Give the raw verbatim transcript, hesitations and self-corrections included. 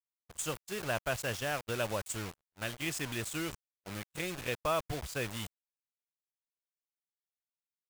pour sortir la passagère de la voiture. Malgré ses blessures, on ne craindrait pas pour sa vie.